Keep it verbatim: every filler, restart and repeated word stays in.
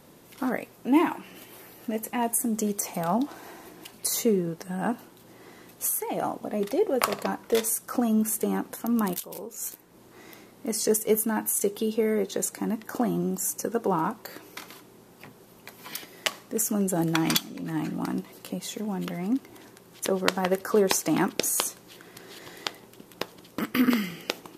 Alright, now let's add some detail to the sail. What I did was I got this cling stamp from Michaels. It's just, it's not sticky here, it just kind of clings to the block. This one's a nine ninety-nine one, in case you're wondering. It's over by the Clear Stamps.